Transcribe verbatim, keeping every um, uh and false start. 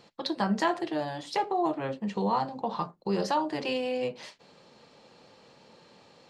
보통 남자들은 수제버거를 좀 좋아하는 것 같고, 여성들이